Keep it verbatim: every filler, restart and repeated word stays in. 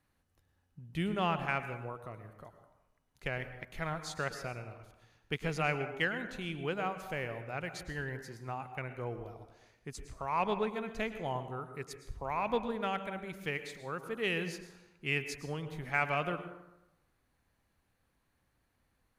Do not have them work on your car. Okay? I cannot stress that enough. Because I will guarantee without fail that experience is not going to go well. It's probably going to take longer. It's probably not going to be fixed. Or if it is, it's going to have other